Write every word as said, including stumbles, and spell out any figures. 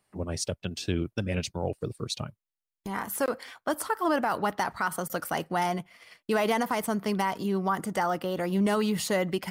when I stepped into the management role for the first time. Yeah. So let's talk a little bit about what that process looks like when you identify something that you want to delegate or you know you should